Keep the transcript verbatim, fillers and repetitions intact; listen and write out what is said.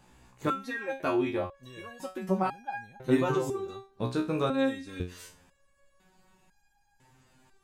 견제를 했다 오히려. 예. 이런 해석들이 더 많은 거 아니에요? 결과적으로 어쨌든 간에 이제